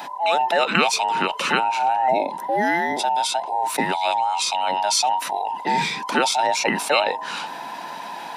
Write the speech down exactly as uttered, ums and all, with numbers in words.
宁波乐清河看日落，真的是无法言喻形容的幸福。可是睡佛